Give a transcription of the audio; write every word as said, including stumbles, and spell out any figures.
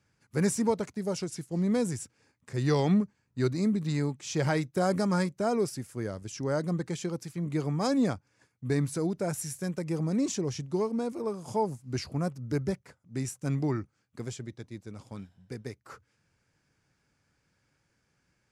ונסיבות הכתיבה של ספרו ממזיס. כיום יודעים בדיוק שהייתה גם הייתה לו ספרייה, ושהוא היה גם בקשר רציף עם גרמניה, באמצעות האסיסטנט הגרמני שלו, שהתגורר מעבר לרחוב, בשכונת בבק באיסטנבול. מקווה שביטאתי את זה נכון, בבק.